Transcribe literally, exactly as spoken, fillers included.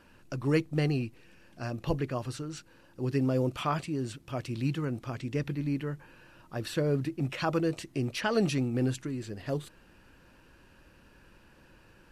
a great many um, public offices within my own party as party leader and party deputy leader. I've served in cabinet in challenging ministries in health,